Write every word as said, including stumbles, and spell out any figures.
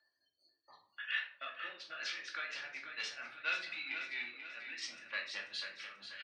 Of course, no, it's, it's great to have you with us. And for those of you who have listened to those episodes from